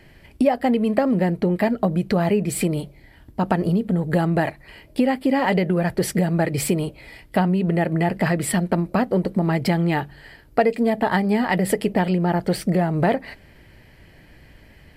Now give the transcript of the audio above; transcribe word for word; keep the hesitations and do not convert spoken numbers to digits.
Ia akan diminta menggantungkan obituari di sini. Papan ini penuh gambar. Kira-kira ada dua ratus gambar di sini. Kami benar-benar kehabisan tempat untuk memajangnya. Pada kenyataannya ada sekitar lima ratus gambar